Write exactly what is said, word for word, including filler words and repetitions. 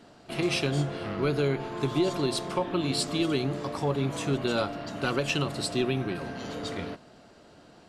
Whether the vehicle is properly steering according to the direction of the steering wheel. Okay.